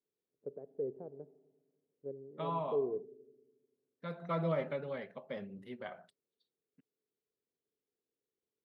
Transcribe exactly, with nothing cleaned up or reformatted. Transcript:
สแต็กเซชันนะเงินเงินฝืดก็ก็ด้วยก็ด้วยก็เป็นที่แบบ